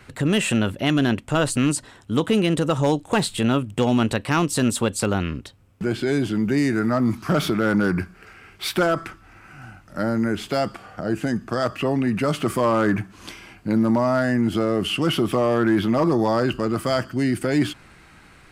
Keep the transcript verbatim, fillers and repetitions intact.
A commission of eminent persons looking into the whole question of dormant accounts in Switzerland. This is indeed an unprecedented step, and a step, I think, perhaps only justified in the minds of Swiss authorities and otherwise by the fact we face